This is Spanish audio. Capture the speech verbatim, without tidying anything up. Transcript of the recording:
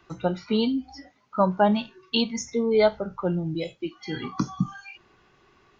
Mutual Film Company y distribuida por Columbia Pictures.